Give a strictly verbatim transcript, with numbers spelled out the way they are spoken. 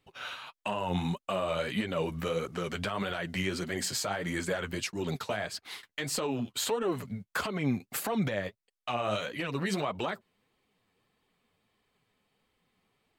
um, uh, you know, the, the the dominant ideas of any society is that of its ruling class. And so sort of coming from that, uh, you know, the reason why Black